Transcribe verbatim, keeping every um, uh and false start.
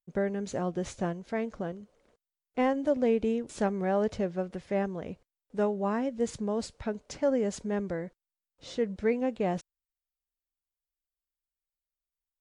Burnham's eldest son, Franklin, and the lady some relative of the family, though why this most punctilious member should bring a guest